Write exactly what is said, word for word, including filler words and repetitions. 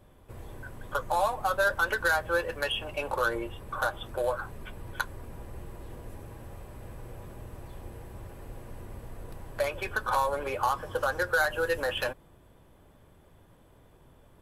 For all other undergraduate admission inquiries, press four. Thank you for calling the Office of Undergraduate Admission.